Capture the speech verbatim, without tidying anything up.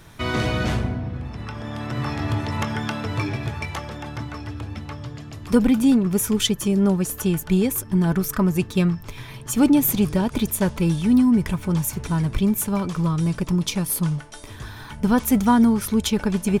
Добрый день, вы слушаете новости эс би эс на русском языке. Сегодня среда, тридцатое июня, у микрофона Светлана Принцева, главное к этому часу. двадцать два новых случая ковид девятнадцать